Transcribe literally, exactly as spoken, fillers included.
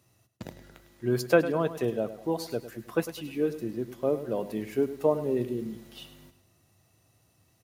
Le stadion était la course la plus prestigieuse des épreuves lors des Jeux panhelléniques.